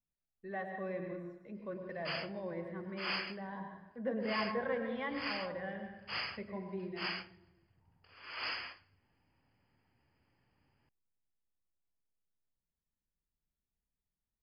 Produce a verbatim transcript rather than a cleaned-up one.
las podemos encontrar como esa mezcla, donde antes reñían, ahora se combinan.